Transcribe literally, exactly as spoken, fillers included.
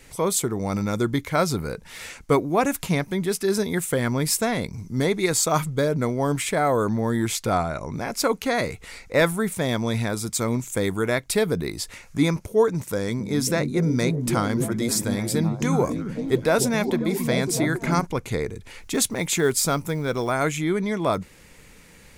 closer to one another because of it. But what if camping just isn't your family's thing? Maybe a soft bed and a warm shower are more your style, and that's okay. Every family has its own favorite activities. The important thing is that you make time for these things and do them. It doesn't have to be fancy or complicated. Just make sure it's something that allows you and your loved